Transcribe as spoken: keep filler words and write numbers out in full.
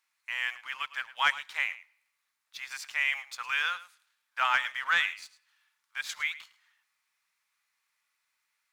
and we looked at why he came. Jesus came to live, die, and be raised. This week,